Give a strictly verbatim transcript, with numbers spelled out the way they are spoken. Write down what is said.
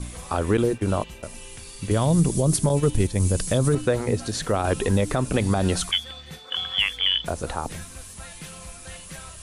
I really do not know. Beyond once more repeating that everything is described in the accompanying manuscript as it happened.